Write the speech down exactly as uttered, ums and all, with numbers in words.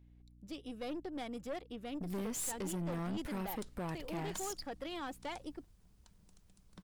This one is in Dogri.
जे इवेंट मैनेजर इवेंट सुरक्षा गी तरजीह दिंदा ऐ ते ओह्दे कोल खतरें आस्तै इक